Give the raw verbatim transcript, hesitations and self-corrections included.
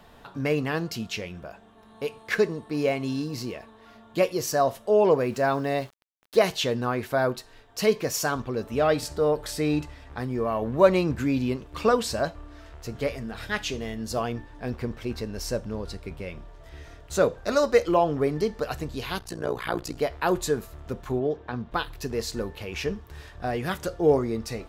main antechamber. It couldn't be any easier. Get yourself all the way down there, get your knife out, take a sample of the eye stalk seed, and you are one ingredient closer to getting the hatching enzyme and completing the Subnautica game. So, a little bit long-winded, but I think you had to know how to get out of the pool and back to this location. Uh, you have to orientate